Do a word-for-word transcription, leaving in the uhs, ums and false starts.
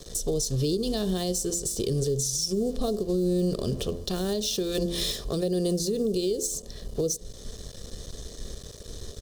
Wo es weniger heiß ist, ist die Insel super grün und total schön. Und wenn du in den Süden gehst, wo es